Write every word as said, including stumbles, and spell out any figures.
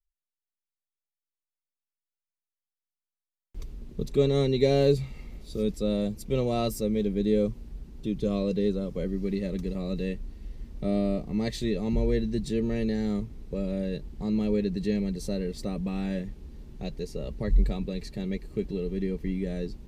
What's going on, you guys? So it's uh it's been a while since I made a video due to holidays. I hope everybody had a good holiday. Uh, I'm actually on my way to the gym right now, but on my way to the gym I decided to stop by at this uh, parking complex, kind of make a quick little video for you guys.